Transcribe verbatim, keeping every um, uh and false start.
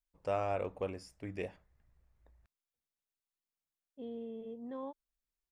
o cuál es tu idea? Eh, no.